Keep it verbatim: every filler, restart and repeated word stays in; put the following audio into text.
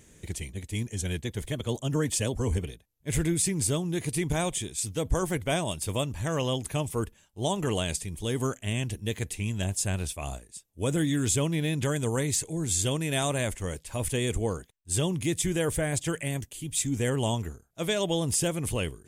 Nicotine. Nicotine is an addictive chemical. Underage sale prohibited. Introducing Zone Nicotine Pouches, the perfect balance of unparalleled comfort, longer-lasting flavor, and nicotine that satisfies. Whether you're zoning in during the race or zoning out after a tough day at work, Zone gets you there faster and keeps you there longer. Available in seven flavors.